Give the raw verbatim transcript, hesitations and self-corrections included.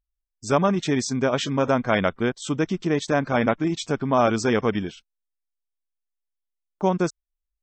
Zaman içerisinde aşınmadan kaynaklı, sudaki kireçten kaynaklı iç takımı arıza yapabilir. Konta